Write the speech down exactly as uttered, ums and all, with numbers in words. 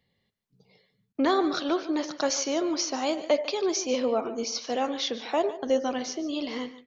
Neɣ Mexluf n At Qasi Usɛid akka i s-yehwa d isefra icebḥen d iḍrisen yelhan.